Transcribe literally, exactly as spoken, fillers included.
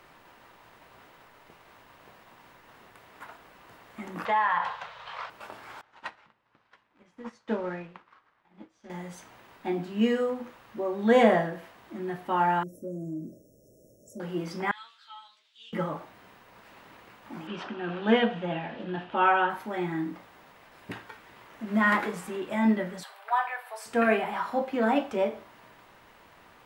And that is the story. And it says, and you will live in the far-off land. So he is now called Eagle. And he's going to live there in the far-off land. And that is the end of this wonderful story. I hope you liked it.